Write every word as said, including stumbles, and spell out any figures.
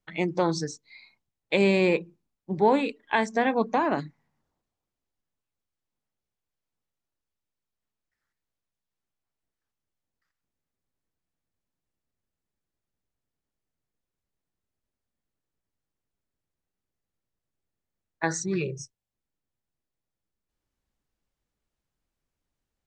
Entonces, eh, voy a estar agotada. Así es.